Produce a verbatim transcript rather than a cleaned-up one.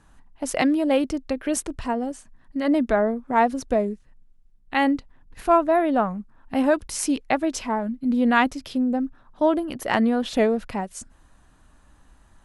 has emulated the Crystal Palace, and Edinburgh rivals both. And, before very long, I hope to see every town in the United Kingdom holding its annual show of cats.